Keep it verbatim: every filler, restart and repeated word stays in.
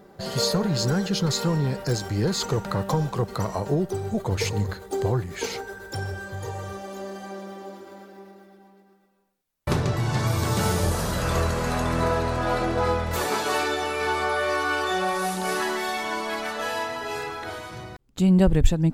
Historii znajdziesz na stronie sbs.com.au ukośnik Polish. Dzień dobry, przed mikrofonem